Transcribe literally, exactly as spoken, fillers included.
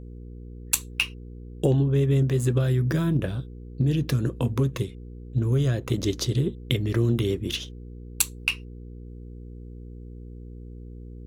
Omubebembezi ba Uganda Milton Obote niwe yategekere emirundi ebiri.